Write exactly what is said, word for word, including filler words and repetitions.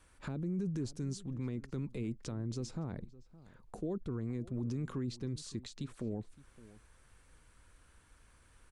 Having the distance would make them eight times as high. Quartering it would increase them sixty-four.